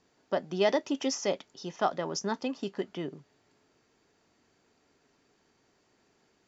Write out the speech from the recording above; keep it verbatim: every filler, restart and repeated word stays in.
but the other teachers said he felt there was nothing he could do.